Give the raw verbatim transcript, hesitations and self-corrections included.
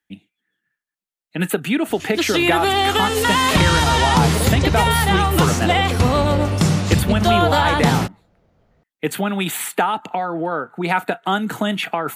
And it's a beautiful picture of God's constant care in our lives. Think about sleep for a minute. It's when we lie down. It's when we stop our work. We have to unclench our